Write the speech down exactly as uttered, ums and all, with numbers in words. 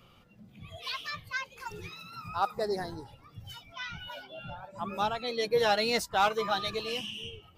आप क्या दिखाएंगी? हमारा कहीं लेके जा रही हैं स्टार दिखाने के लिए।